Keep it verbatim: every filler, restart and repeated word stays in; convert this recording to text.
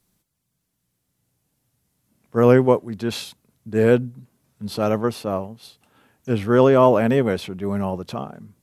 Really what we just did inside of ourselves is really all any of us are doing all the time.